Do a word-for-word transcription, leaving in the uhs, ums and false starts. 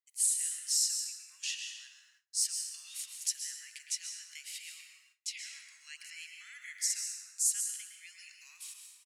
It sounds so emotional and so awful to them. I can tell that they feel terrible, like they murdered someone, something really awful.